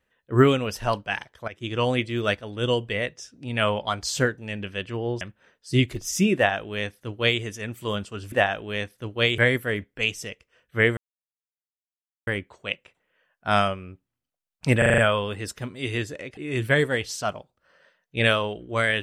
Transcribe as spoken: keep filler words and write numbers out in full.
Ruin was held back. Like he could only do like a little bit, you know, on certain individuals. So you could see that with the way his influence was, that with the way very, very basic, very, very, very quick. Um, you know, his, his, his very, very subtle, you know, whereas